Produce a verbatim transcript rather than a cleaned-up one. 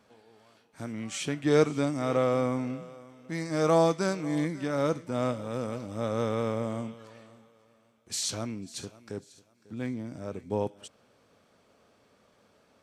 همیشه گردم بی اراده میگردم به سمت قبله ارباب.